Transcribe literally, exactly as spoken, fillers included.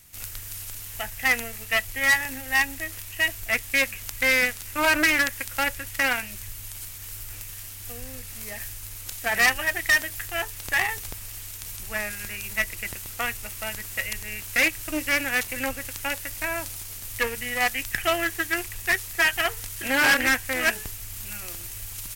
Wat time we got there in Holland? Ik denk voor Nederlandse kosten. Oh dear. So that was the kind of cost that? Well, you had to get the cost before the, the date comes in, or you don't get the cost at all. Do you have any clothes to do? No, nothing.